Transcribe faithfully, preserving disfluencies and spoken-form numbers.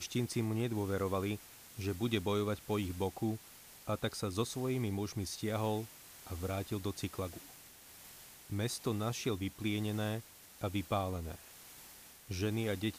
Štinci mu nedôverovali, že bude bojovať po ich boku, a tak sa so svojimi mužmi stiahol a vrátil do Cyklagu. Mesto našiel vyplienené a vypálené. Ženy a deti